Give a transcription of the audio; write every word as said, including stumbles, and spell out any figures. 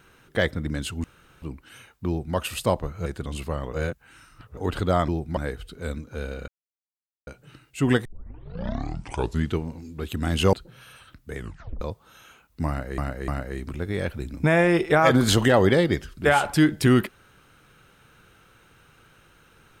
Kijk naar die mensen hoe ze het doen. Ik bedoel, Max Verstappen heette dan zijn vader. Hè? Ooit gedaan, bedoel, man heeft. En uh, zoek lekker. Het gaat er niet om dat je mijn zoon ben je wel. Maar, maar, maar je moet lekker je eigen ding doen. Nee, ja. En het is ook jouw idee dit. Dus. Ja, tu- tuurlijk.